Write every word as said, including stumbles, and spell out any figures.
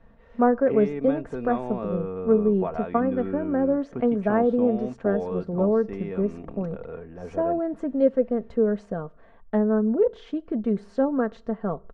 Margaret was inexpressibly relieved to find that her mother's anxiety and distress was lowered to this point, so insignificant to herself, and on which she could do so much to help.